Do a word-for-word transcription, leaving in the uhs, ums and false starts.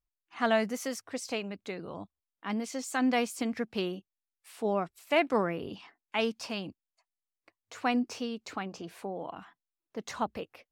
Hello, this is Christine McDougall, and this is Sunday Syntropy for February eighteenth, twenty twenty-four. The topic,